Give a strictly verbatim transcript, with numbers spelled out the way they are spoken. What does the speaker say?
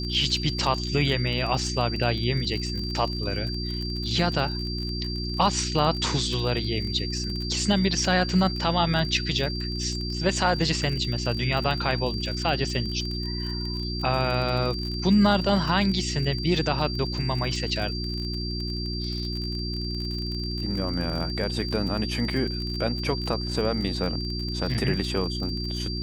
hiçbir tatlı yemeği asla bir daha yiyemeyeceksin, tatlıları. Ya da asla tuzluları yiyemeyeceksin. İkisinden birisi hayatından tamamen çıkacak ve sadece senin için, mesela dünyadan kaybolmayacak, sadece senin için. Ee, bunlardan hangisine bir daha dokunmamayı seçerdin? Bilmiyorum ya. Gerçekten hani çünkü ben çok tatlı seven bir insanım. Mesela Hı hı. trileçe olsun, süt